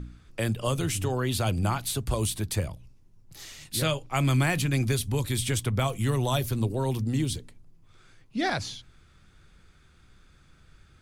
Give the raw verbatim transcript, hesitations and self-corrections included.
and other stories I'm not supposed to tell. So yep. I'm imagining this book is just about your life in the world of music. Yes.